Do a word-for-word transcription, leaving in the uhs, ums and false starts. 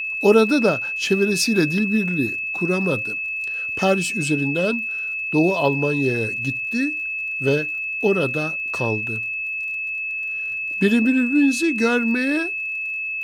Orada da çevresiyle dil birliği kuramadı. Paris üzerinden Doğu Almanya'ya gitti ve orada kaldı. Birbirimizi görmeye